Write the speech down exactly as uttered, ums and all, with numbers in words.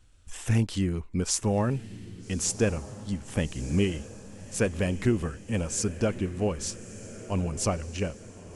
Thank you, Miss Thorne, instead of you thanking me, said Vancouver in a seductive voice on one side of Jep.